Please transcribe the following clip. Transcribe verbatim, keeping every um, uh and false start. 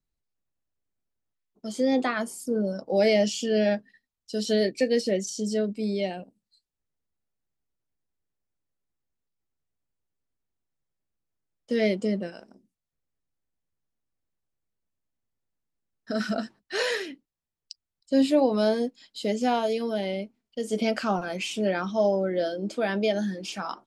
我现在大四，我也是，就是这个学期就毕业了。对对的。就是我们学校因为这几天考完试，然后人突然变得很少，